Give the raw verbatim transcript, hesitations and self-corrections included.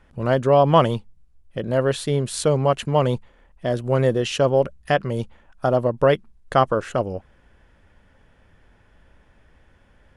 When I draw money, it never seems so much money as when it is shoveled at me out of a bright copper shovel.